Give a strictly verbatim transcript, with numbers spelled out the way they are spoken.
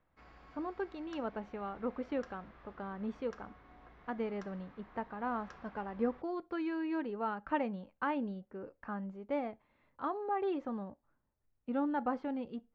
その時に私はろくしゅうかんとかにしゅうかんアデレードに行ったから、だから旅行というよりは彼に会いに行く感じで、あんまりそのいろんな場所に行っ